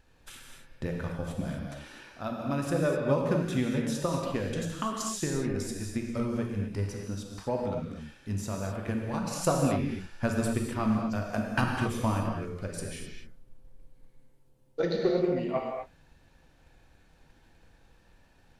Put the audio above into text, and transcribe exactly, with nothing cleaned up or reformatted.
Decker Hoffman. Um, Maricela, welcome to you. Let's start here. Just how serious is the over-indebtedness problem in South Africa, and why suddenly has this become a, an amplified workplace issue? Thank you for having me.